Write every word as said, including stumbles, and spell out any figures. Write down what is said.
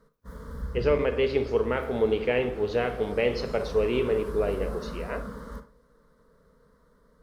És el mateix informar, comunicar, imposar, convèncer, persuadir, manipular i negociar?